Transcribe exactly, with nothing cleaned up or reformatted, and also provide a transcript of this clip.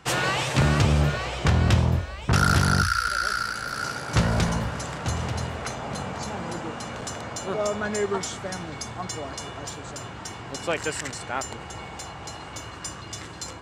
Uh, my neighbor's family, uncle, I should say. Looks like this one's stopping.